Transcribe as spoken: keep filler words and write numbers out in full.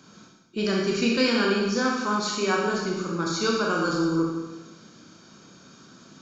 Identifica i analitza fonts fiables d'informació per al desenvolupament.